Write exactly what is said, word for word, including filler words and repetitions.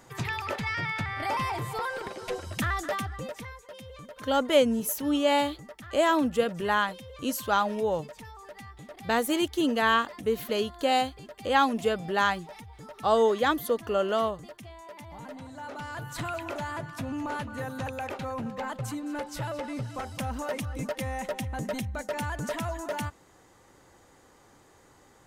Clube ni suye e a unjwe blan isu anwo. Basilikinga befleike e a unjwe blan. Oh yam so klolo.